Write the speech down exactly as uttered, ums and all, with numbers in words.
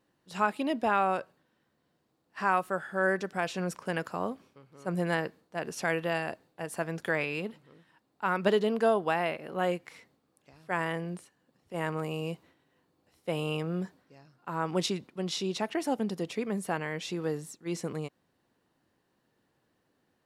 talking about how for her depression was clinical, mm-hmm. something that, that started at, at seventh grade, mm-hmm. um, but it didn't go away. Like yeah. friends, family, fame. Yeah. Um, when she when she checked herself into the treatment center, she was recently